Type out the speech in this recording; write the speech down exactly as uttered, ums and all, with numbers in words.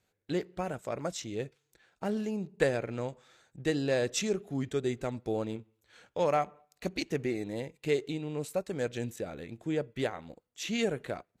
le parafarmacie all'interno del circuito dei tamponi. Ora, capite bene che in uno stato emergenziale in cui abbiamo circa